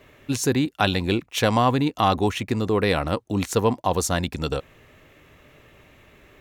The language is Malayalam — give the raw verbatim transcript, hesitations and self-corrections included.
സംവത്സരി അല്ലെങ്കിൽ ക്ഷമാവനി ആഘോഷിക്കുന്നതോടെയാണ് ഉത്സവം അവസാനിക്കുന്നത്.